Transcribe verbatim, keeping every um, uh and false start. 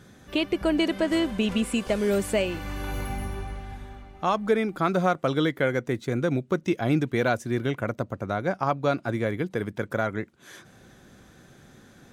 கேட்டுக்கொண்டிருப்பது பிபிசி தமிழோசை. ஆப்கானின் காந்தஹார் பல்கலைக்கழகத்தைச் சேர்ந்த முப்பத்தி ஐந்து பேராசிரியர்கள் கடத்தப்பட்டதாக ஆப்கான் அதிகாரிகள் தெரிவித்திருக்கிறார்கள்.